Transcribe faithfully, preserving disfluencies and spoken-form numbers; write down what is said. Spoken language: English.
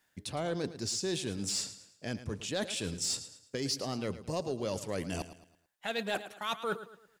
retirement decisions and projections based on their bubble wealth right now. Having that proper